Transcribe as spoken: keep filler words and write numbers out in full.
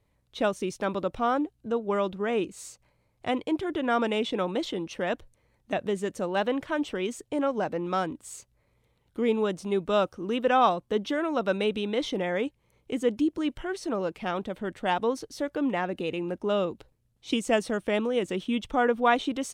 Chelsea stumbled upon the World Race, an interdenominational mission trip that visits eleven countries in eleven months. Greenwood's new book, Leave It All, The Journal of a Maybe Missionary, is a deeply personal account of her travels circumnavigating the globe. She says her family is a huge part of why she decided